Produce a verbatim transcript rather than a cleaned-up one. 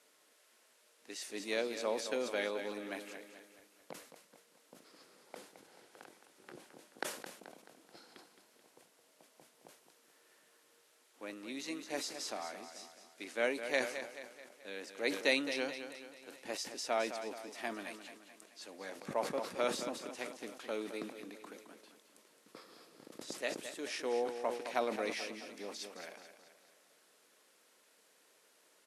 This video is also available in metric. When using pesticides, be very careful. There is great danger that pesticides will contaminate you, so wear proper personal protective clothing and equipment. Steps to assure proper calibration of your sprayer.